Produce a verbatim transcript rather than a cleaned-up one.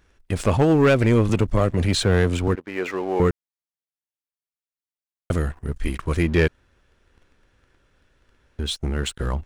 if the whole revenue of the department he serves were to be his reward, never repeat what he did. Is the nurse girl.